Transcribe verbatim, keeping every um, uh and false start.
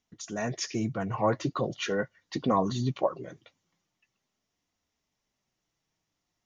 its Landscape and Horticulture Technology department.